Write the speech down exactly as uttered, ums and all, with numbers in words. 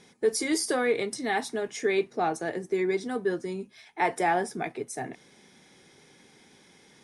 The two-story International Trade Plaza is the original building at Dallas Market Center.